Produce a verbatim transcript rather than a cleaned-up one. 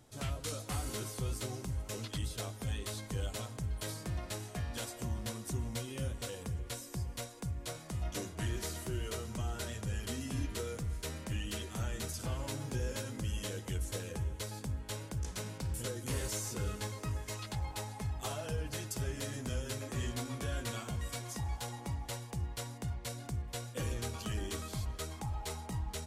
Ich habe alles versucht und ich hab recht gehabt, dass du nun zu mir hältst. Du bist für meine Liebe wie ein Traum, der mir gefällt. Vergesse all die Tränen in der Nacht. Endlich